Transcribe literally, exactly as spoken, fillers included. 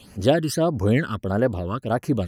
ज्या दिसा भयण आपणाल्या भावाक राखी बांदता.